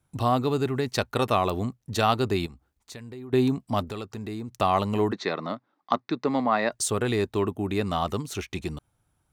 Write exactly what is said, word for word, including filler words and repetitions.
ഭാഗവതരുടെ ചക്രതാളവും ജാഗതെയും ചെണ്ടയുടെയും മദ്ദളത്തിന്റെയും താളങ്ങളോട് ചേർന്ന് അത്യുത്തമമായ സ്വരലയത്തോടുകൂടിയ നാദം സൃഷ്ടിക്കുന്നു.